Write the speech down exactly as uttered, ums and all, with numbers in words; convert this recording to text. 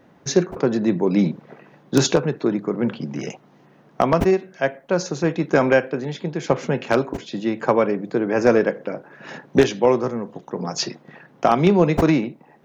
এর কথা যদি বলি জুসটা আপনি তৈরি করবেন কি দিয়ে আমাদের একটা সোসাইটিতে আমরা একটা জিনিস কিন্তু সবসময় খেয়াল করছি যে খাবারের ভিতরে ভেজালের একটা বেশ বড় ধরনের উপক্রম আছে তা আমি মনে করি